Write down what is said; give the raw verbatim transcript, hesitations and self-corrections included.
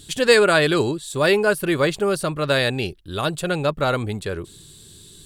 కృష్ణదేవరాయలు స్వయంగా శ్రీ వైష్ణవ సంప్రదాయాన్ని లాంఛనంగా ప్రారంభించారు.